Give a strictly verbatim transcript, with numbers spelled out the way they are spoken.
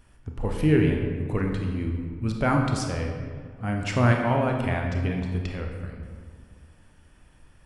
The Porphyrion, according to you, was bound to say, I am trying all I can to get into the tariff frame.